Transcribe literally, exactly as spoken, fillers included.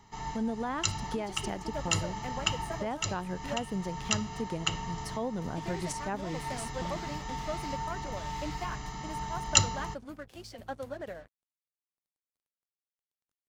When the last guest had departed, Beth got her cousins and Kemp together and told them of her discovery of the spot. Opening and closing the car door. In fact, it is caused by the lack of lubrication of the limiter.